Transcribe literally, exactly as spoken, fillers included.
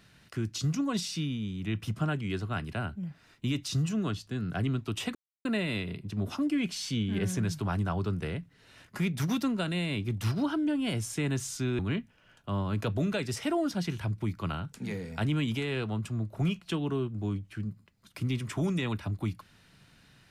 그 진중권 씨를 비판하기 위해서가 아니라 네. 이게 진중권 씨든 아니면 또 최근에 이제 뭐 황교익 씨 음. 에스엔에스도 많이 나오던데 그게 누구든 간에 이게 누구 한 명의 에스엔에스를 어, 그러니까 뭔가 이제 새로운 사실을 담고 있거나 예. 아니면 이게 엄청 뭐 공익적으로 뭐 굉장히 좀 좋은 내용을 담고 있고